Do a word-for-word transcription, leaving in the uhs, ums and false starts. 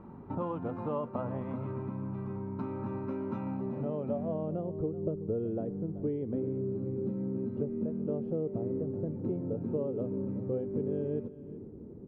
hold us so fine. No law, no code, but the license we made. Just that law shall bind us and keep us for love, for infinite.